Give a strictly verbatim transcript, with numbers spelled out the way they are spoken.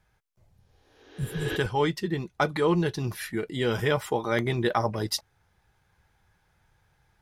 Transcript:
Ich möchte heute den Abgeordneten für ihre hervorragende Arbeit